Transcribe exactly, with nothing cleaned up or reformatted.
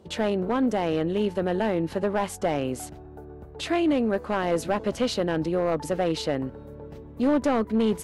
Train one day and leave them alone for the rest days. Training requires repetition under your observation. Your dog needs